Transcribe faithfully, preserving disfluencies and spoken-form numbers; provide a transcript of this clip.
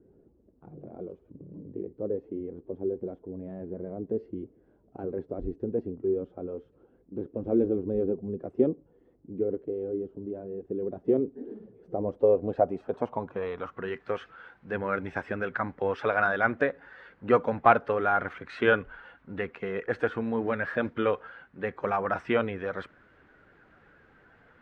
a, a los directores y responsables de las comunidades de regantes y al resto de asistentes, incluidos a los responsables de los medios de comunicación. Yo creo que hoy es un día de celebración. Estamos todos muy satisfechos con que los proyectos de modernización del campo salgan adelante. Yo comparto la reflexión de que este es un muy buen ejemplo de colaboración y de respuesta